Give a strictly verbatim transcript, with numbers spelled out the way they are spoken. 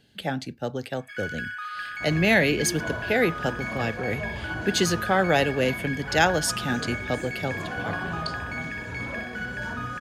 County Public Health Building. And Mary is with the Perry Public Library, which is a car ride away from the Dallas County Public Health Department.